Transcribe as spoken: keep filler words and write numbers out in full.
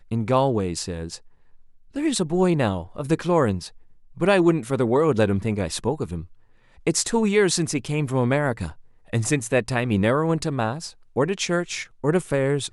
in Galway says, "There is a boy now, of the Clorans, but I wouldn't for the world let him think I spoke of him. It's two years since he came from America, and since that time he never went to Mass, or to church, or to fairs,